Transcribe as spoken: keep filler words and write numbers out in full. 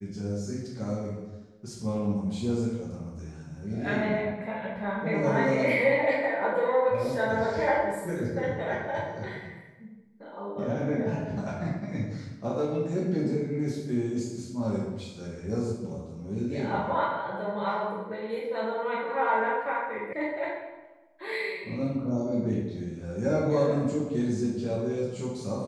içerse hiç kahve ısmarlamamış. Yazık adama da yani. İyi mi? Aynen ka- kahvehane. Vallahi Adama bakışlarına bakar mısın? Allah'ım yani ya. adamın en bedelini is- istismar etmişler ya. Yazık bu adam, öyle Ya değil mi? ama adamı aldıkları yetmiyor. Adamın aklı hala kahvede. Adam kahve bekliyor ya. Ya bu adam çok geri zekalı ya çok saf.